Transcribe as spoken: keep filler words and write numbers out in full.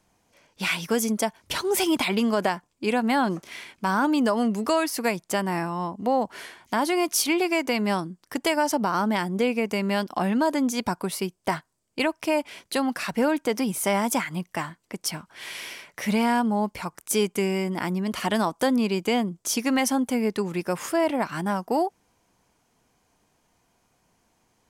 야, 이거 진짜 평생이 달린 거다 이러면 마음이 너무 무거울 수가 있잖아요. 뭐 나중에 질리게 되면, 그때 가서 마음에 안 들게 되면 얼마든지 바꿀 수 있다, 이렇게 좀 가벼울 때도 있어야 하지 않을까, 그쵸? 그래야 뭐 벽지든 아니면 다른 어떤 일이든 지금의 선택에도 우리가 후회를 안 하고